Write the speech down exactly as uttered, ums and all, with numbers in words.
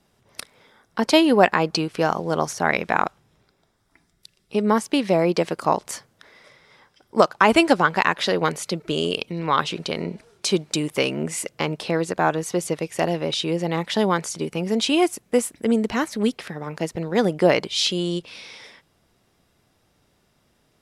I'll tell you what I do feel a little sorry about. It must be very difficult. Look, I think Ivanka actually wants to be in Washington to do things and cares about a specific set of issues and actually wants to do things. And she has this, I mean, the past week for Ivanka has been really good. She